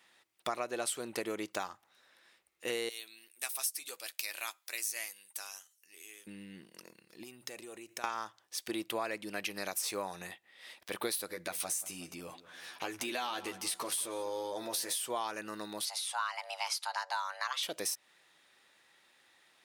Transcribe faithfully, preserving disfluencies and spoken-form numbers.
parla della sua interiorità. E dà fastidio perché rappresenta l'interiorità spirituale di una generazione, per questo che dà fastidio. Al di là del discorso omosessuale, non omosessuale, mi vesto da donna, lasciate